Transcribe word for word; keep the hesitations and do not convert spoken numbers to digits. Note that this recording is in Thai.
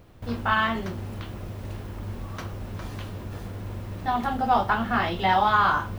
พี่ปั้นน้องทำกระเป๋าตังค์หายอีกแล้วอ่ะ